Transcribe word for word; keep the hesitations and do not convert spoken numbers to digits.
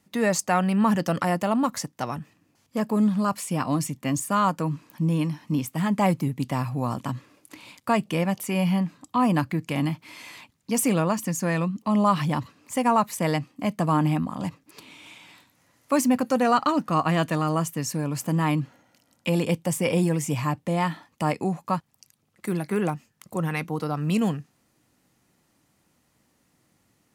työstä on niin mahdoton ajatella maksettavan. Ja kun lapsia on sitten saatu, niin niistähän täytyy pitää huolta. Kaikki eivät siihen aina kykene ja silloin lastensuojelu on lahja sekä lapselle että vanhemmalle. Voisimmeko todella alkaa ajatella lastensuojelusta näin, eli että se ei olisi häpeä tai uhka? Kyllä, kyllä, kunhan ei puututa minun